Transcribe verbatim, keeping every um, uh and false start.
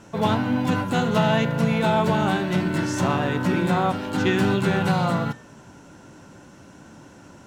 One with the light, we are one in the sight, we are children of